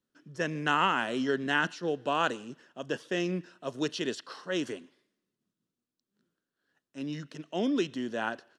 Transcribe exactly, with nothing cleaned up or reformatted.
deny your natural body of the thing of which it is craving. And you can only do that